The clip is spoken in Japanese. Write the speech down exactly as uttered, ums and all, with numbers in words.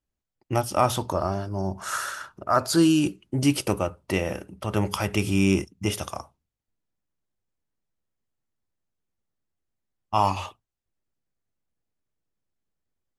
夏、あ、そっか、あの、暑い時期とかってとても快適でしたか？あ